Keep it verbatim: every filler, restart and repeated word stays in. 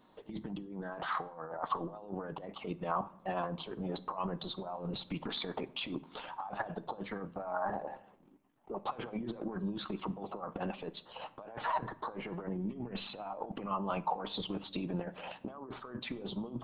He's been doing that for uh, for well over a decade now, and certainly is prominent as well in the speaker circuit too. I've had the pleasure of, uh, well, pleasure, I use that word loosely for both of our benefits, but I've had the pleasure of running numerous uh, open online courses with Steve, and they're now referred to as MOOC